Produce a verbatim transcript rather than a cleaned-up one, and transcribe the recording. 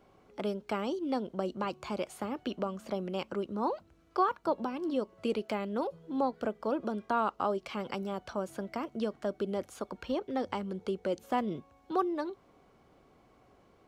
Rừng cái nâng bày bạch thay rẽ xá bị bong sài mẹ rụi móng. Cót có bán dược tirica nút một protocol bần to oi khang anh nhà thò sân cát dược tờ pinnet sọc phép nơi ai mình tì bệt sân. Môn nâng